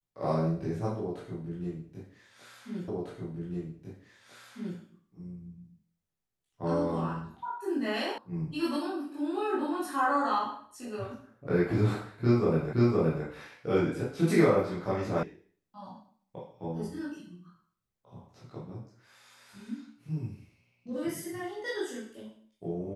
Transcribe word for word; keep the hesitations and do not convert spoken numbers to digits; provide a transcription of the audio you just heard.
아닌데 사도 어떻게 보면 밀림인데 음. 또 어떻게 보면 밀림인데 음. 음, 아, 너 알 아, 것 같은데? 음. 이거 너무 동물 너무 잘 알아, 지금. 아니, 그 정도, 그 정도 아니야. 그 정도 아니야. 어, 이제 솔직히 말하면 지금 감이 잘, 안- 어, 어, 잘 어, 생각해봐. 어, 잠깐만. 음? 음, 모르겠으면 힌트도 줄게. 오.